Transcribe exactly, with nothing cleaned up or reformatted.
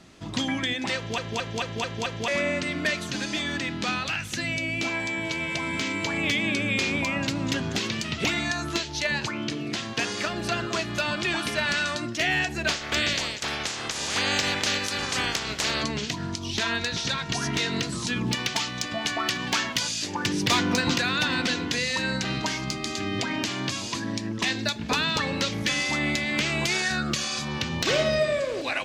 Cool in it, what, what, what, what, what, what he makes for the beauty parlor scene. Here's the chap that comes on with a new sound, tears it up, and makes it round town. Shiny shark skin suit, sparkling diamond pins, and a pound of fin. Woo! What a